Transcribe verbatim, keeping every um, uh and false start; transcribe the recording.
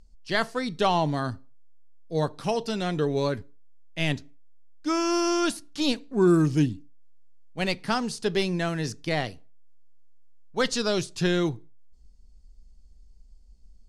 Jeffrey Dahmer or Colton Underwood and Gus Kenworthy when it comes to being known as gay? Which of those two